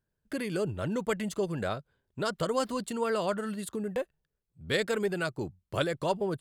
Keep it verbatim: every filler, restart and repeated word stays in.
బేకరీలో నన్ను పట్టించుకోకుండా నా తరువాత వచ్చినవాళ్ళ ఆర్డర్లు తీసుకుంటుంటే బేకర్ మీద నాకు భలే కోపమొచ్చింది.